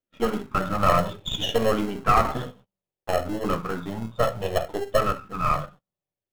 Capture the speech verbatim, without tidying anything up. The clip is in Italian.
Le stagionali si sono limitate ad una presenza nella Coppa Nazionale.